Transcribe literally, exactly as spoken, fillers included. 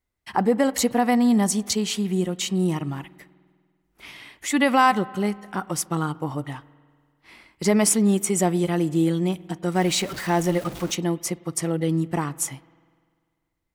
aby byl připravený na zítřejší výroční jarmark. Všude vládl klid a ospalá pohoda. Řemeslníci zavírali dílny a tovaryši odcházeli odpočinout si po celodenní práci.